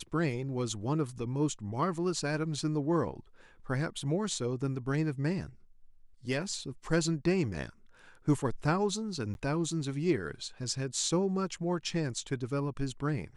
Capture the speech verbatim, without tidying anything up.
brain was one of the most marvelous atoms in the world, perhaps more so than the brain of man. Yes, of present-day man, who for thousands and thousands of years has had so much more chance to develop his brain